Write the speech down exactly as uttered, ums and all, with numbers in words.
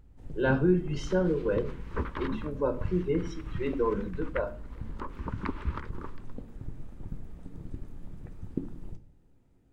La rue Lucien-Leuwen est une voie privée située dans le de Paris.